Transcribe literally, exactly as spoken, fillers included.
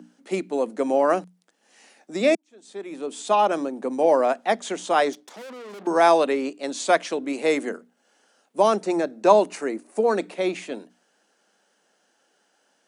people of Gomorrah. The ancient cities of Sodom and Gomorrah exercised total liberality in sexual behavior, vaunting adultery, fornication,